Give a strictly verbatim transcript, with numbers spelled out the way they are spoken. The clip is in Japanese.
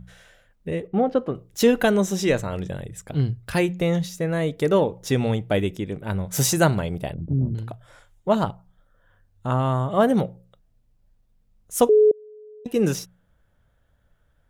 でもうちょっと中間の寿司屋さんあるじゃないですか、うん、開店してないけど注文いっぱいできるあの寿司三昧みたいなものとかは、うん、ああでもそ回転寿司